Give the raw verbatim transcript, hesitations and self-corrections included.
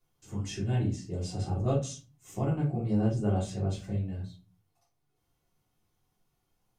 Els funcionaris i els sacerdots foren acomiadats de les seves feines.